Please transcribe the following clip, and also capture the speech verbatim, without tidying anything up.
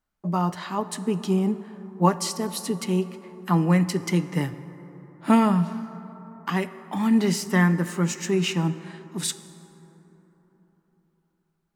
About how to begin, what steps to take, and when to take them. Huh. I understand the frustration of